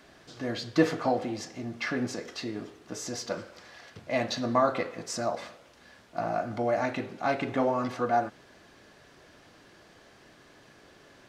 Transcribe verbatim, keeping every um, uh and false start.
there's difficulties intrinsic to the system and to the market itself. Uh, and boy, I could I could go on for about